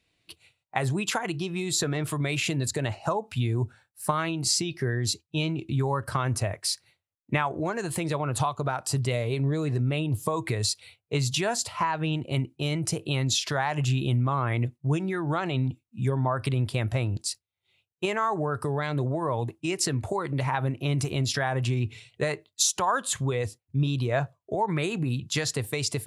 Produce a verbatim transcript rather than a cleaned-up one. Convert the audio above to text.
as we try to give you some information that's going to help you find seekers in your context. Now, one of the things I want to talk about today, and really the main focus, is just having an end-to-end strategy in mind when you're running your marketing campaigns. In our work around the world, it's important to have an end-to-end strategy that starts with media or maybe just a face-to-face